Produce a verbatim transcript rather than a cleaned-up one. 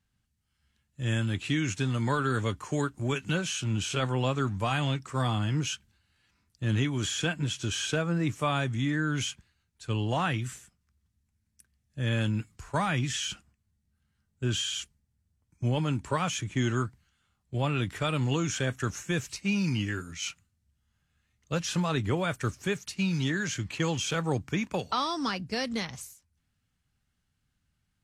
and accused in the murder of a court witness and several other violent crimes. And he was sentenced to seventy-five years to life. And Price, this woman prosecutor, wanted to cut him loose after fifteen years. Let somebody go after fifteen years who killed several people. Oh, my goodness.